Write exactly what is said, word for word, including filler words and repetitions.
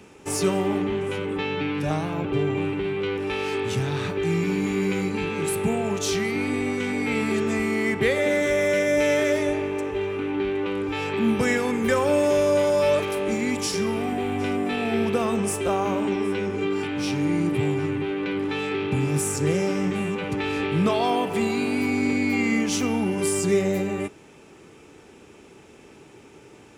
Тобой я из пучины бед был мертв и чудом стал живой, был слеп, но вижу свет.